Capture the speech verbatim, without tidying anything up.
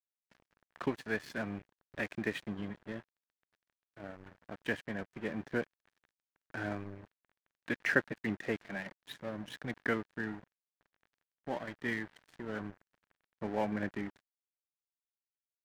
called to this um, air conditioning unit here. Um, I've just been able to get into it. Um, the trip has been taken out, so I'm just going to go through what I do to, um, or what I'm going to do